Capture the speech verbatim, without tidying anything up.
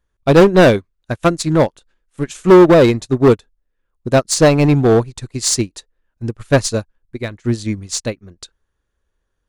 I don't know, I fancy not, for it flew away into the wood. Without saying any more, he took his seat, and the Professor began to resume his statement.